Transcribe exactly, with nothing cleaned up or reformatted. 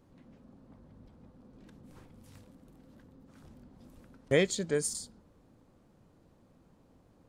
Welche des